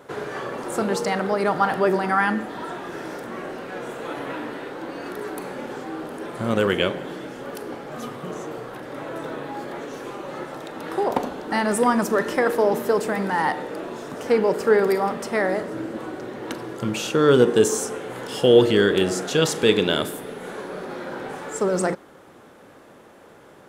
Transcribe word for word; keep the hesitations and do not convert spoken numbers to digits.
It's understandable, you don't want it wiggling around. Oh, there we go. Cool. And as long as we're careful filtering that cable through, we won't tear it. I'm sure that this hole here is just big enough. So there's like